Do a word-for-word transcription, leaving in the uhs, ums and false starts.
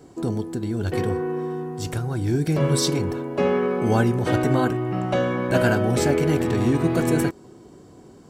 と思ってるようだけど、時間は有限の資源だ。終わりも果てもある。だから申し訳ないけど有効活用先